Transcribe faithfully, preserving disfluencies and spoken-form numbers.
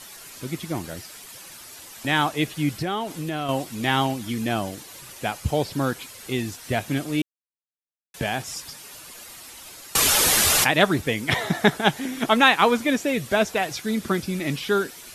They'll get you going, guys. Now, if you don't know, now you know that Pulse merch is definitely best at everything. I'm not, I was going to say best at screen printing and shirt